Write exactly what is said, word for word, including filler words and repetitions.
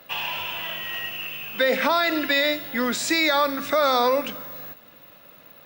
Behind me, you see unfurled